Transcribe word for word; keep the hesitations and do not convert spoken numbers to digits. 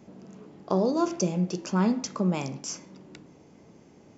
All of them declined to comment.